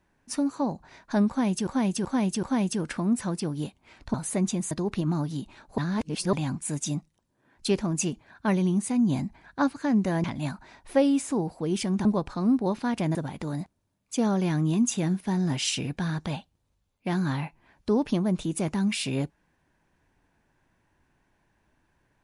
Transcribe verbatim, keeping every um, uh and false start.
村后很快就快就快就快就重操旧业，通三千次毒品贸易，获得数量资金。据统计，二零零三年阿富汗的产量飞速回升，通过蓬勃发展的四百吨，较两年前翻了十八倍。然而，毒品问题在当时